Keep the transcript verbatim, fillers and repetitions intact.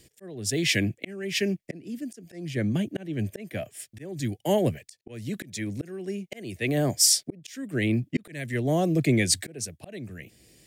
fertilization, aeration, and even some things you might not even think of. They'll do all of it, while you could do literally anything else. With TruGreen, you can have your lawn looking as good as a putting green.